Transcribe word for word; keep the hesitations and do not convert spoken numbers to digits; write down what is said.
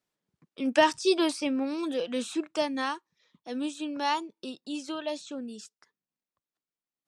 Une partie de ces mondes, le sultanat, est musulmane et isolationniste.